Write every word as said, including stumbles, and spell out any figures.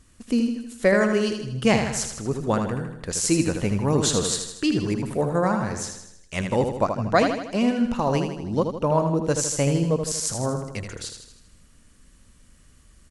The thief fairly gasped with wonder to see the thing grow so speedily before her eyes, and both Button-Bright and Polly looked on with the same absorbed interest.